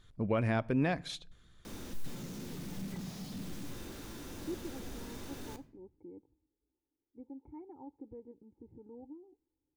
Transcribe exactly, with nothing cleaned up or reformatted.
What happened next? losgeht. Wir sind keine ausgebildeten Psychologen